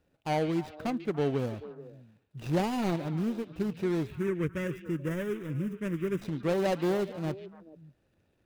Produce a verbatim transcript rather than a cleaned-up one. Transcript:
always comfortable with. John, a music teacher, is here with us today, and he's going to give us some great ideas. And I,